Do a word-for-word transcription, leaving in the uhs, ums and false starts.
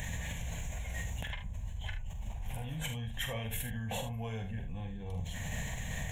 I usually try to figure some way of getting a uh,